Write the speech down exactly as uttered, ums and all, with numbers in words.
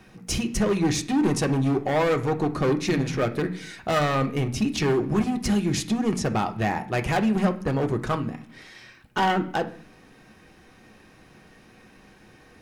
T- tell your students, I mean, you are a vocal coach and instructor um, and teacher. What do you tell your students about that? Like, how do you help them overcome that? Um, I,